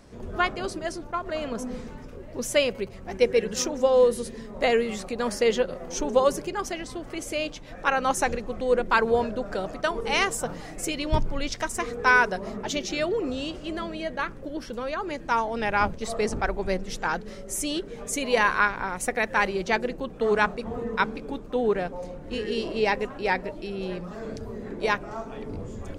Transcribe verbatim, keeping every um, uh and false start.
Vai ter os mesmos problemas. Sempre vai ter períodos chuvosos, períodos que não seja chuvoso e que não seja suficiente para a nossa agricultura, para o homem do campo. Então, essa seria uma política acertada. A gente ia unir e não ia dar custo, não ia aumentar onerar a despesa para o governo do Estado. Sim, seria a, a Secretaria de Agricultura, Apicultura e, e, e, e, e, e, e a